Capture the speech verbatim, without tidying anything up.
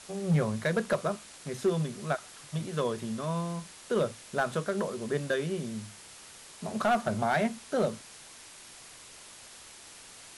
nhiều cái bất cập lắm. Ngày xưa mình cũng làm Mỹ rồi thì nó tức là làm cho các đội của bên đấy thì nó cũng khá là thoải mái ấy. Tức là